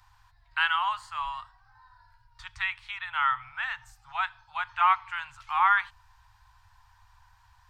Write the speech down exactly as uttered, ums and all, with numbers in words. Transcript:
And also, to take heed in our midst, what, what doctrines are